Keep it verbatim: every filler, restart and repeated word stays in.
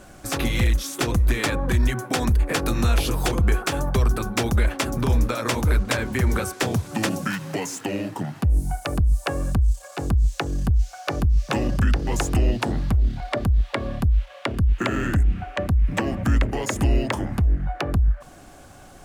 эйч сто тэ, это не понт, это наше хобби. Торт от Бога, дом, дорога, давим Господь. Долбить по столкам. Долбить по столкам. Эй, долбить по столкам.